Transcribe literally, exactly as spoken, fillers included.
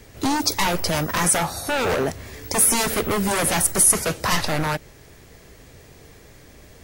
each item as a whole to see if it reveals a specific pattern or